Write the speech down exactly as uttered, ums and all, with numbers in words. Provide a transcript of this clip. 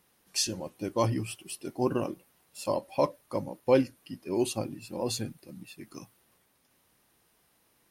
Väiksemate kahjustuste korral saab hakkama palkide osalise asendamisega.